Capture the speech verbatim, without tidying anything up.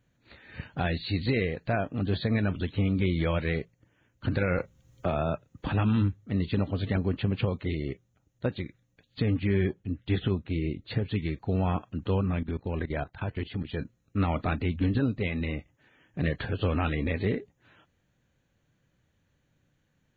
아 시제 다 먼저 생각나부터 개인게 열에 근데 어 바람 매니저는 고서 그냥 좀 저기 다지 전주 디소기 첩지기 공화 도나교 콜리아 타주 심으신 나왔다 대균전 때네 아니 터서 나리네데